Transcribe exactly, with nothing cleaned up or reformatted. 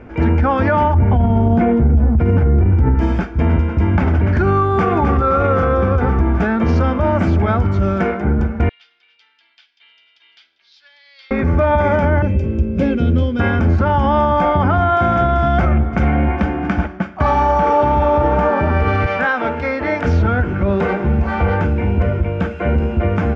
to call your own. Cooler than summer swelter, safer than a no man's zone. Oh, navigating circles.